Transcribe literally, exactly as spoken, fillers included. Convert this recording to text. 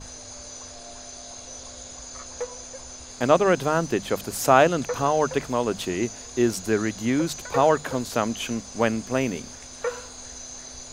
Another advantage of the silent power technology is the reduced power consumption when planing.